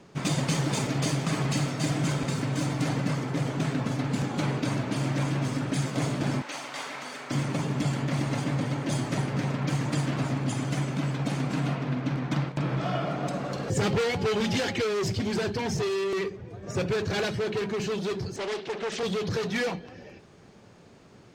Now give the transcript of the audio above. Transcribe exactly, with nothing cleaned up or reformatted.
Simplement pour vous dire que ce qui vous attend, c'est, ça peut être à la fois quelque chose de, ça va être quelque chose de très dur.